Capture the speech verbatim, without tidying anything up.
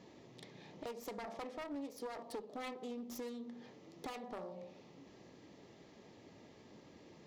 It's about forty-four minutes walk to Kuan Yin Ting Temple.